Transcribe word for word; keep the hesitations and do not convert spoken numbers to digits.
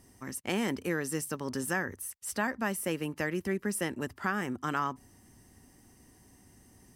and irresistible desserts. Start by saving thirty-three percent with Prime on all